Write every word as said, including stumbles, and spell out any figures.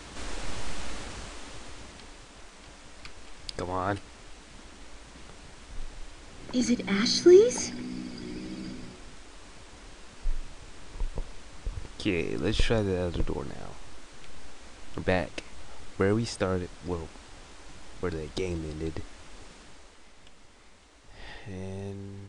Come on. Is it Ashley's? Okay, let's try the other door now. We're back where we started, well, where the game ended. And